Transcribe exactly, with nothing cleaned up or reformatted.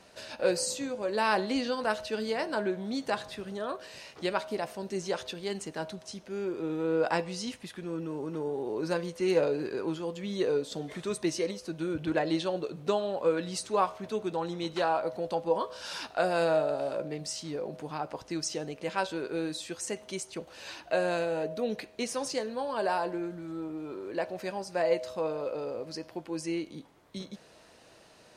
euh, sur la légende arthurienne, hein, le mythe arthurien. Il y a marqué la fantaisie arthurienne, c'est un tout petit peu euh, abusif puisque nos, nos, nos invités euh, aujourd'hui euh, sont plutôt spécialistes de, de la légende dans euh, l'histoire plutôt que dans l'immédiat euh, contemporain, euh, même si euh, on pourra apporter aussi un éclairage euh, sur cette question. Euh, donc essentiellement, la, le, le, la conférence va être, euh, vous êtes proposé. I, I,